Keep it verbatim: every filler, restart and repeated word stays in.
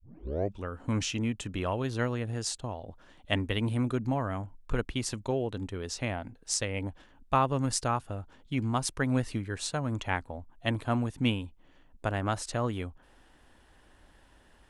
Warbler, whom she knew to be always early at his stall, and bidding him good morrow, put a piece of gold into his hand, saying, Baba Mustapha, you must bring with you your sewing tackle, and come with me. But I must tell you,